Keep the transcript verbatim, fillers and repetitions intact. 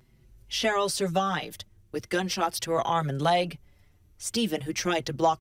Cheryl survived, with gunshots to her arm and leg. Stephen, who tried to block